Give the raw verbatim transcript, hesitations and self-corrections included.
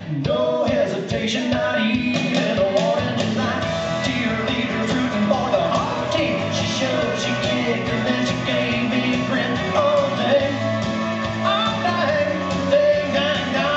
No hesitation, not even a warning tonight. Cheerleaders rooting for the home team. She showed, she kicked, and then she gave me a grin all day.